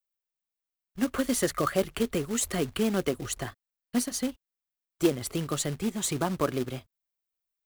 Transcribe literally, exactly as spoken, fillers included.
No puedes escoger qué te gusta y qué no te gusta. Es así. Tienes cinco sentidos y van por libre.